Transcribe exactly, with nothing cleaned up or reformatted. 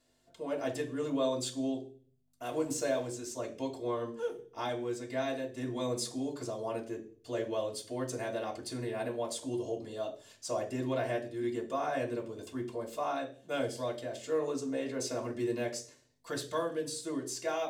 point, I did really well in school. I wouldn't say I was this like bookworm. I was a guy that did well in school because I wanted to play well in sports and have that opportunity. I didn't want school to hold me up. So I did what I had to do to get by. I ended up with a three point five. Nice. Broadcast journalism major. I said I'm going to be the next Chris Berman, Stuart Scott.